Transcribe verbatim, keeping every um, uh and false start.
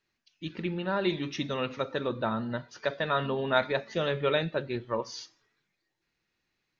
I criminali gli uccidono il fratello Dan, scatenando una reazione violenta di Ross.